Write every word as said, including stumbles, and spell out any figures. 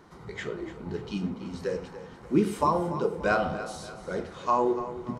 actually, the key is that we found the balance, right? How